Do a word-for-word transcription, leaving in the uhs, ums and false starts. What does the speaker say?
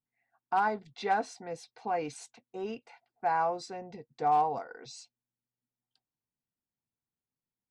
I've just misplaced eight thousand dollars.